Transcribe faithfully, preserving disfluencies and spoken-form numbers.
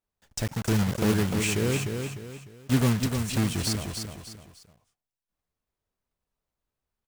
technically in the order you should, you're going to confuse yourself.